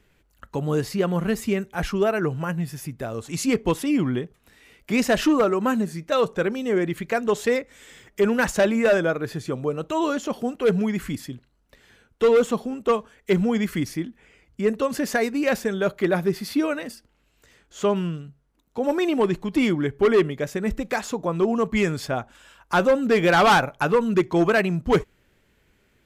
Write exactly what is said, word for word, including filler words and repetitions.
como decíamos recién, ayudar a los más necesitados. Y si es posible, que esa ayuda a los más necesitados termine verificándose en una salida de la recesión. Bueno, todo eso junto es muy difícil. Todo eso junto es muy difícil. Y entonces hay días en los que las decisiones son como mínimo discutibles, polémicas. En este caso, cuando uno piensa a dónde gravar, a dónde cobrar impuestos,